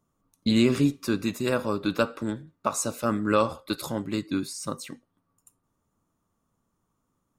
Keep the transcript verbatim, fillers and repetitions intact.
Il hérite des terres de Dapon par sa femme Laure de Tremblay de Saint-Yon.